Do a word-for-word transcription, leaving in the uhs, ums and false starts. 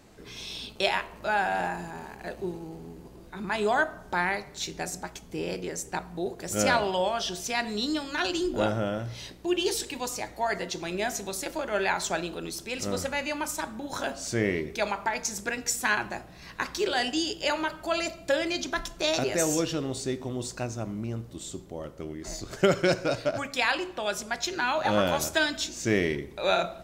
É, a, o, a maior parte das bactérias da boca se ah. alojam, se aninham na língua. Uhum. Por isso que você acorda de manhã, se você for olhar a sua língua no espelho, ah. você vai ver uma saburra, Sei. que é uma parte esbranquiçada. Aquilo ali é uma coletânea de bactérias. Até hoje eu não sei como os casamentos suportam isso. É. Porque a halitose matinal é uma ah. constante. Sei. Uh,